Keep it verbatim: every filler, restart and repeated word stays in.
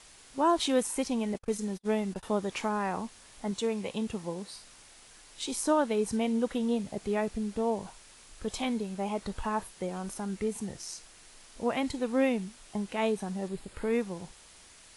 While she was sitting in the prisoner's room before the trial, and during the intervals, she saw these men looking in at the open door, pretending they had to pass there on some business, or enter the room and gaze on her with approval.